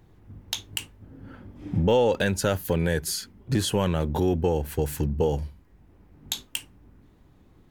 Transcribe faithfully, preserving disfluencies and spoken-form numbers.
Ball enter for net. This one na goal ball for football.